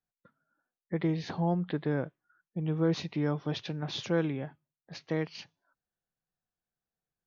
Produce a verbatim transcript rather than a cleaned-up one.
It is home to the University of Western Australia, the state's